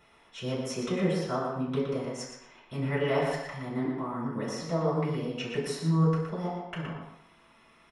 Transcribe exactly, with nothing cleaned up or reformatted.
She had seated herself near the desk, and her left hand and arm rested along the edge of its smooth, flat top.